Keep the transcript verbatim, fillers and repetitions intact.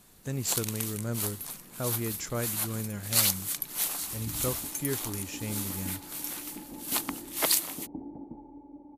Then he suddenly remembered how he had tried to join their hands, and he felt fearfully ashamed again.